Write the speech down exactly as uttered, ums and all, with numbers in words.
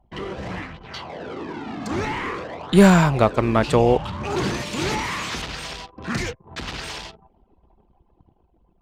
Ya, nggak kena, cowok.